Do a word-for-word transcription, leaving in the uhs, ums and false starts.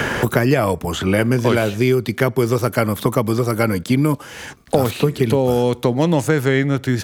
Κοκαλιά όπως λέμε, όχι. Δηλαδή ότι κάπου εδώ θα κάνω αυτό, κάπου εδώ θα κάνω εκείνο. Όχι, αυτό και το, το μόνο βέβαιο είναι ότι